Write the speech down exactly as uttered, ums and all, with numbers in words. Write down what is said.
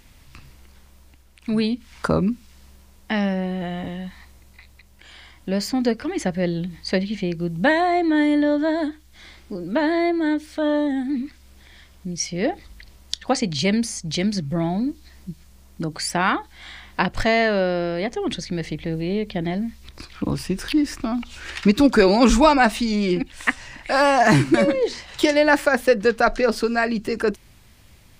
Oui. Comme euh... Le son de... Comment il s'appelle? Celui qui fait « Goodbye, my lover, goodbye, my friend ». Monsieur. Je crois que c'est James, James Brown. Donc ça. Après, il euh, y a tellement de choses qui me fait pleurer, Cannelle. Oh, c'est triste. Hein. Mets ton cœur en joie, ma fille. euh, quelle est la facette de ta personnalité que